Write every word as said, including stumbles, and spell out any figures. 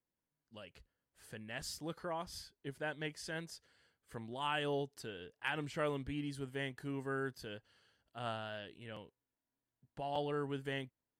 like finesse lacrosse, if that makes sense. From Lyle to Adam Charlambides with Vancouver to, uh, you know, Baller with Vancouver.